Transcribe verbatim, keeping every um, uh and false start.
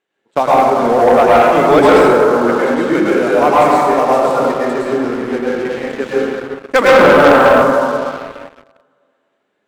talking more about new voices with you, but obviously a lot of stuff you can do with the championship. Come here.